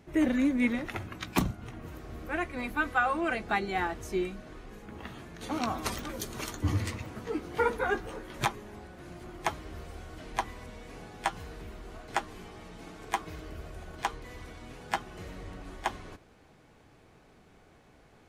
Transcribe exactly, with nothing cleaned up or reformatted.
Terribile. Guarda che mi fa paura i pagliacci. Oh.